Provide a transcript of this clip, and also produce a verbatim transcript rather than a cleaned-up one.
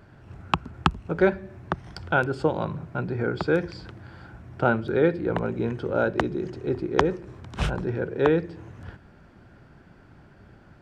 okay, and so on. And here six times eight, yeah, we're going to add eighty-eight, and here eight